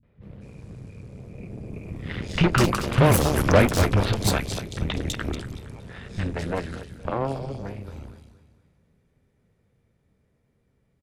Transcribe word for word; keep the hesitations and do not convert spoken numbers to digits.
Keep looking follow the bright rifles of light, continued Groot, and they led all the way